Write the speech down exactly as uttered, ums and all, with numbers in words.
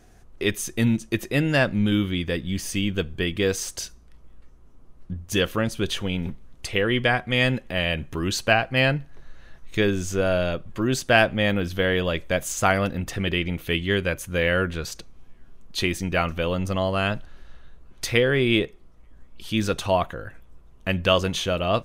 it's in it's in that movie that you see the biggest difference between Terry Batman and Bruce Batman, because uh, Bruce Batman was very like that silent, intimidating figure that's there just chasing down villains and all that. Terry, he's a talker and doesn't shut up.